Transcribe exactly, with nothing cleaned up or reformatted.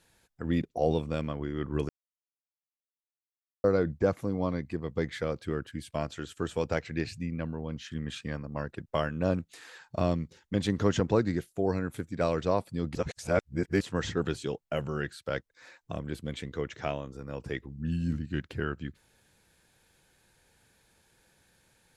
I read all of them, and we would really. I definitely want to give a big shout out to our two sponsors. First of all, Doctor Dish, the number one shooting machine on the market, bar none. Um, mention Coach Unplugged, you get four hundred fifty dollars off, and you'll get the customer service you'll ever expect. Um, just mention Coach Collins, and they'll take really good care of you.